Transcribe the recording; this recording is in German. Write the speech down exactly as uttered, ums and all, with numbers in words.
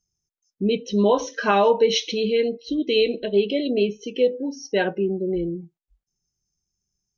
Mit Moskau bestehen zudem regelmäßige Busverbindungen.